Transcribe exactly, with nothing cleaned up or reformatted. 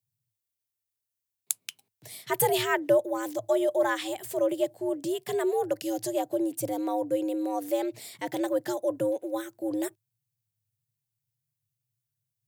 Hatari hando watho oyo urahe bururi gikundi kana mundu kihoto gia kunyitira maundu-ini mothe kana gwika undu wa kuna